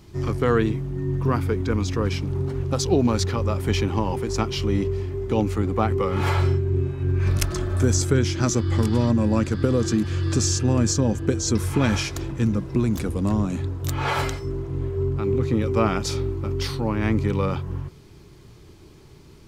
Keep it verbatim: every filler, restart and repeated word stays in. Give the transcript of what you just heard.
A very graphic demonstration. That's almost cut that fish in half. It's actually gone through the backbone. This fish has a piranha-like ability to slice off bits of flesh in the blink of an eye. And looking at that, that triangular